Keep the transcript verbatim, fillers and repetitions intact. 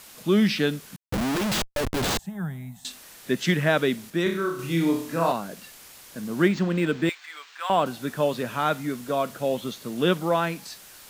conclusion of this series that you'd have a bigger view of God. And the reason we need a big view of God is because a high view of God calls us to live right,